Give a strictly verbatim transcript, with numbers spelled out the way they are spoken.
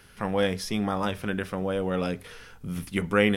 different way, seeing my life in a different way, where like th- your brain